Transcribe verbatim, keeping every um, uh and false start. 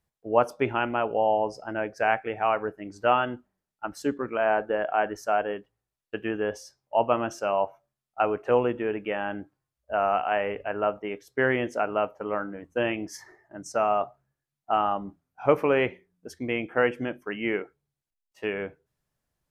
what's behind my walls. I know exactly how everything's done. I'm super glad that I decided to do this all by myself. I would totally do it again. Uh, I, I love the experience. I love to learn new things. And so um, hopefully this can be encouragement for you to